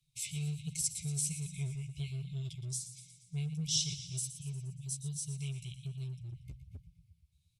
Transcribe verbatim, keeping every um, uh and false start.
Few exclusive European authors, membership was given was also limited in number.